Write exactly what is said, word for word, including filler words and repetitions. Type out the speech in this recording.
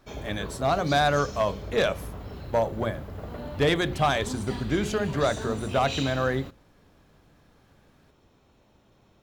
And it's not a matter of if, but when. David Tice is the producer and director of the documentary